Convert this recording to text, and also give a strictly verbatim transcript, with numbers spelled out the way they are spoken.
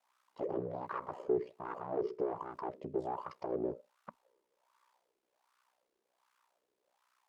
Die Anleger befürchten eine Störung durch die Besucherströme.